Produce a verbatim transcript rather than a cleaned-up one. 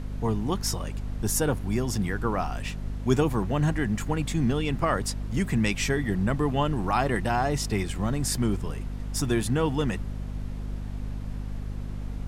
or looks like, the set of wheels in your garage. With over one hundred twenty-two million parts, you can make sure your number one ride or die stays running smoothly, so there's no limit